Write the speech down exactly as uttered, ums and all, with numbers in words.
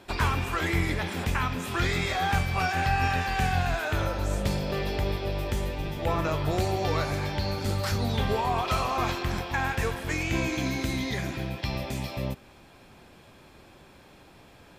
I'm free, I'm free at last. Water boy, cool water at your feet.